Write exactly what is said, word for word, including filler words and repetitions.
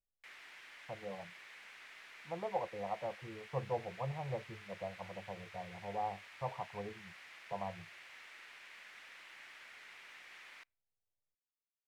คันเดียวกันมันไม่ปกติครับแต่คือส่วนตัวผมค่อนข้างจะชินกับการขับมอเตอร์ไซค์ไกลๆนะเพราะว่าชอบขับทัวริงประมาณนี้